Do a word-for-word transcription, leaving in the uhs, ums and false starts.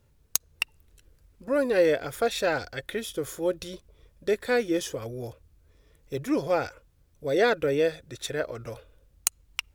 Bronya yɛ afahyɛ a Akristofoɔ di de kae Yesu awoɔ. Ɛduru hɔ a, wɔyɛ adɔyɛ de kyerɛ ɔdɔ.